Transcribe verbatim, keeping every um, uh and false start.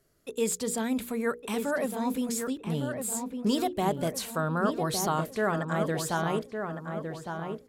is designed for your ever-evolving sleep needs. Need a bed that's firmer or softer on either side?